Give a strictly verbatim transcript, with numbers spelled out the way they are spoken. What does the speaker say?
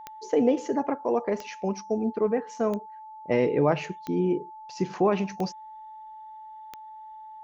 não sei nem se dá para colocar esses pontos como introversão. É, eu acho que, se for a gente conseguir